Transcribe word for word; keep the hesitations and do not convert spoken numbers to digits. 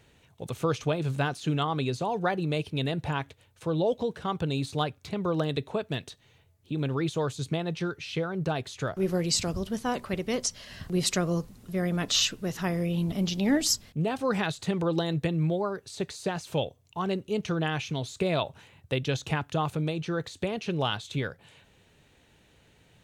Well, the first wave of that tsunami is already making an impact for local companies like Timberland Equipment. Human Resources Manager Sharon Dykstra. We've already struggled with that quite a bit. We've struggled very much with hiring engineers. Never has Timberland been more successful on an international scale. They just capped off a major expansion last year.